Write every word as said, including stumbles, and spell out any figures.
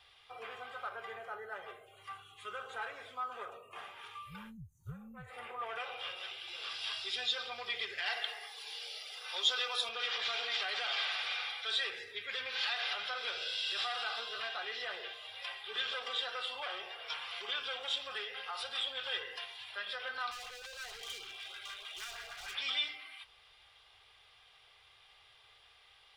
पोलिसांच्या ताब्यात देण्यात आलेला आहे. सदर चारही इसमांवर price control order, essential commodities act, औषधे व सौंदर्य प्रसाधने कायदा तसेच इपिडेमिक ऍक्ट अंतर्गत एफ आय आर दाखल करण्यात आलेली आहे. पुढील चौकशी आता सुरू आहे. पुढील चौकशीमध्ये असं दिसून येत आहे त्यांच्याकडनं आम्हाला कळलेलं आहे की आणखीही